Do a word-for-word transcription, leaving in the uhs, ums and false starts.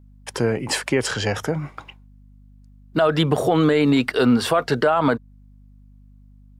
heeft uh, iets verkeerds gezegd, hè? Nou, die begon, meen ik, een zwarte dame